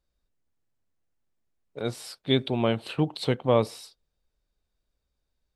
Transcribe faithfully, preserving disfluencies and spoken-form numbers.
Es geht um ein Flugzeug, was